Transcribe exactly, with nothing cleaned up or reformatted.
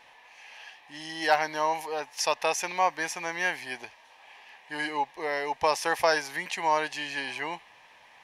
E a reunião só está sendo uma bênção na minha vida. E o, o, o pastor faz vinte e uma horas de jejum.